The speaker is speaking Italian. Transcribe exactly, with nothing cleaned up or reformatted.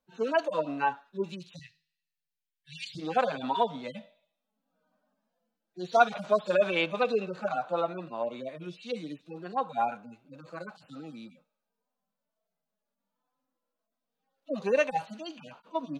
Una donna le dice, il Signore è la moglie? Pensava che fosse la vedova di Endocarato alla memoria, e Lucia gli risponde, no guardi, Endocarato sono io. Dunque i ragazzi del gatto cominciano